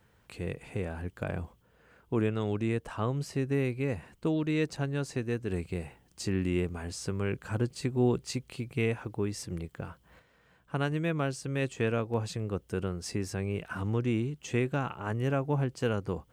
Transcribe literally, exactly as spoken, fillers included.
해야 할까요? 우리는 우리의 다음 세대에게 또 우리의 자녀 세대들에게 진리의 말씀을 가르치고 지키게 하고 있습니까? 하나님의 말씀에 죄라고 하신 것들은 세상이 아무리 죄가 아니라고 할지라도